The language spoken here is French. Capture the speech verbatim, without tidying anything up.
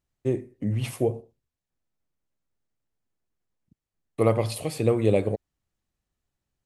huit fois. Dans la partie trois, c'est là où il y a la grande.